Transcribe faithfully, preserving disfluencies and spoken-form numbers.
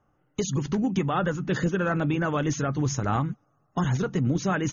इस गुफ्तगू के बाद हजरत खिज़र नबीना अलैहिस्सलाम और हजरत मूसा